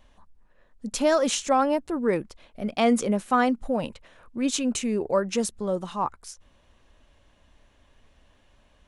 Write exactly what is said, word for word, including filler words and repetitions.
The tail is strong at the root and ends in a fine point, reaching to or just below the hocks.